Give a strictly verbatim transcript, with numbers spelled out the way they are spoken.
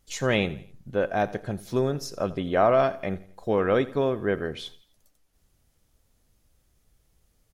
train the at the confluence of the Yara and Coroico rivers.